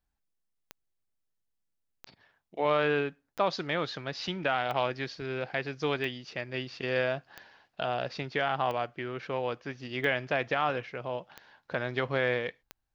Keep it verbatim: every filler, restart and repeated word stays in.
我倒是没有什么新的爱好，就是还是做着以前的一些呃兴趣爱好吧。比如说我自己一个人在家的时候，可能就会